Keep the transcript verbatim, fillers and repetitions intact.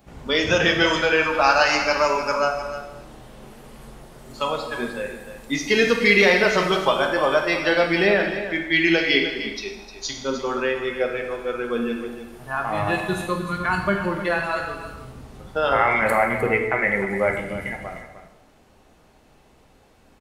मैं इधर है मैं उधर है, आ रहा ये कर रहा वो कर रहा, समझते रहता है। इसके लिए तो पीढ़ी आई ना, सब लोग भगाते भगाते एक जगह मिले, फिर पीढ़ी लगी एक पीछे, सिग्नल तोड़ रहे ये कर रहे वो कर रहे बंजे बंजे। आपने जस्ट उसको कान पर फोड़ के आना तो। हाँ मेहरबानी को देखा मैंने, वो गाड़ी में